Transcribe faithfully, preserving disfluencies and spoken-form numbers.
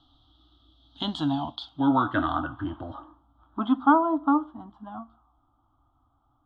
Ins and outs. We're working on it, people. Would you pluralize both ins and outs?